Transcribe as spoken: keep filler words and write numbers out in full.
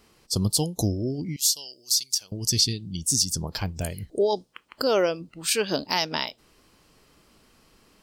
什么中古屋、预售屋、新成屋这些你自己怎么看待呢？我个人不是很爱买